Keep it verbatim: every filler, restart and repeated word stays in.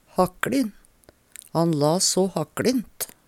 Haklin. Han la så haklint.